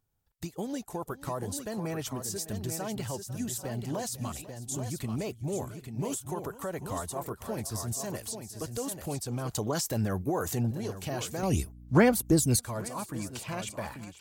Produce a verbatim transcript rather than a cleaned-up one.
The only corporate card and spend management system designed to help you spend less money so you can make more. Most corporate credit cards offer points as incentives, but those points amount to less than their worth in real cash value. Ramps business cards offer you cash back,